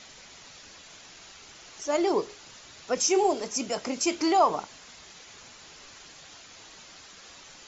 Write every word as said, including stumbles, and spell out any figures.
салют почему на тебя кричит лева